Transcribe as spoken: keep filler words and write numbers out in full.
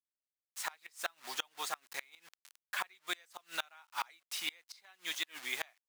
사실상 무정부 상태인 카리브해 섬나라 아이티의 치안 유지를 위해